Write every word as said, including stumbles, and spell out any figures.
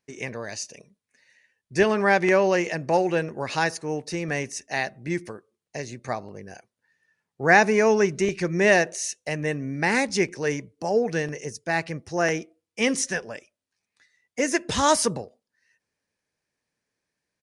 interesting. Dylan Ravioli and Bolden were high school teammates at Beaufort, as you probably know. Ravioli decommits, and then magically Bolden is back in play instantly. Is it possible